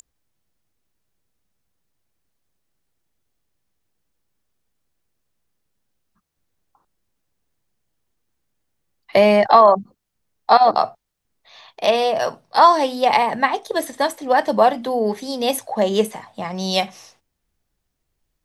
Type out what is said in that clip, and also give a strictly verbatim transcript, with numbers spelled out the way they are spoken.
اه اه اه اه آه، هي آه، معاكي، بس في نفس الوقت برضو في ناس كويسة يعني.